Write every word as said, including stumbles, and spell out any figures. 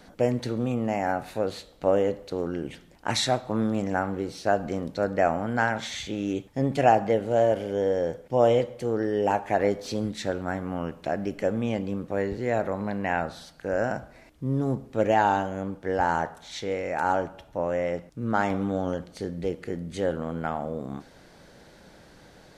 Pentru mine a fost poetul așa cum mi l-am visat dintotdeauna și, într-adevăr, poetul la care țin cel mai mult. Adică mie, din poezia românească, nu prea îmi place alt poet mai mult decât Gelu Naum.